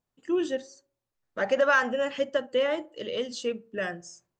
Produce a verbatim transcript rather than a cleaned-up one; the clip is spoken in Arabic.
كلوجرز. بعد كده بقى عندنا الحتة بتاعت ال L shape plants.